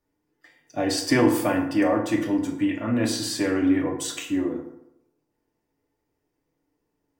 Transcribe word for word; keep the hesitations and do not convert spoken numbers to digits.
I still find the article to be unnecessarily obscure.